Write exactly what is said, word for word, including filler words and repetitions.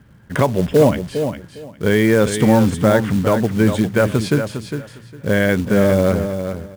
a couple points. They uh, stormed back from double-digit deficits, and uh,